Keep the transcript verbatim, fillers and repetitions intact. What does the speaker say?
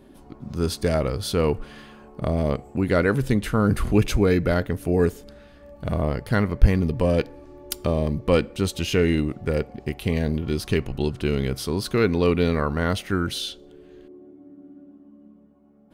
this data. So uh, we got everything turned which way back and forth. Uh, kind of a pain in the butt, um, but just to show you that it can, it is capable of doing it. So let's go ahead and load in our masters.